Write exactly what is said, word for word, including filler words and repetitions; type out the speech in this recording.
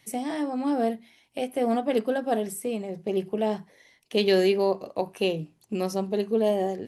Dicen, "Ay, vamos a ver este, una película para el cine", películas que yo digo, ok, no son películas